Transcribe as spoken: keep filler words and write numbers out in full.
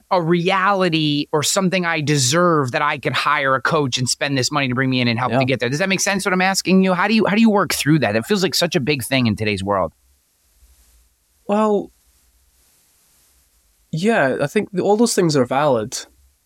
a reality or something I deserve that I could hire a coach and spend this money to bring me in and help yeah. to get there. Does that make sense what I'm asking you? How do you how do you work through that? It feels like such a big thing in today's world. Well, yeah, I think all those things are valid.